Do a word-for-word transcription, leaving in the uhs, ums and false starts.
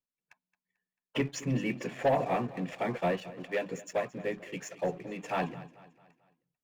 Gibson lebte fortan in Frankreich und während des Zweiten Weltkriegs auch in Italien.